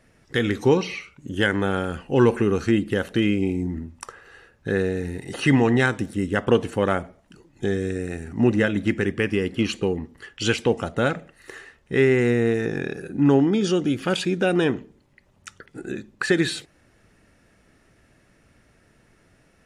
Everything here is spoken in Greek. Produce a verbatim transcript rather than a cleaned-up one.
Τελικώς, για να ολοκληρωθεί και αυτή ε, χειμωνιάτικη για πρώτη φορά ε, μουντιαλική περιπέτεια εκεί στο ζεστό Κατάρ, ε, νομίζω ότι η φάση ήταν, ε, ξέρεις,